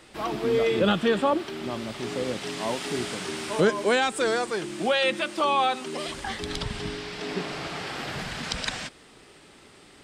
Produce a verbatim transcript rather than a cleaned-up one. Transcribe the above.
You're not taste some? No, I'm not taste it. I'll taste it. Wait, what you say? What you say? Wait a turn.